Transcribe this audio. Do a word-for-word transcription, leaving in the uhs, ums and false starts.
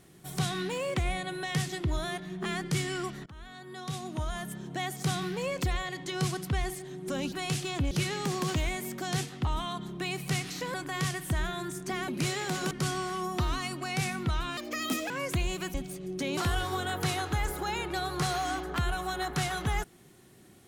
For me then imagine what I do. I know what's best for me. Try to do what's best for you. Making it you. This could all be fiction. That it sounds taboo. I wear my eyes. Leave it. It's deep. I don't wanna feel this way no more. I don't wanna feel this.